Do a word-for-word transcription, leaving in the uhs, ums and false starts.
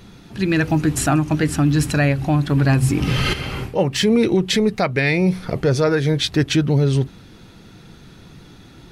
Primeira competição, uma competição de estreia contra o Brasília. Bom, o time o time está bem, apesar da gente ter tido um resultado